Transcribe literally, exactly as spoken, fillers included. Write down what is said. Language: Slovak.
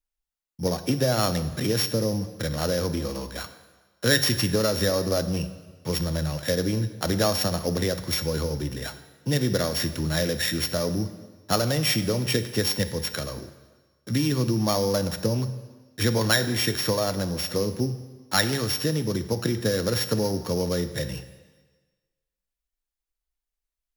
bola ideálnym priestorom pre mladého biológa. Veci ti dorazia o dva dni, poznamenal Erwin a vydal sa na obhliadku svojho obydlia. Nevybral si tú najlepšiu stavbu, ale menší domček tesne pod skalou. Výhodu mal len v tom, že bol najbližšie k solárnemu stĺpu a jeho steny boli pokryté vrstvou kovovej peny.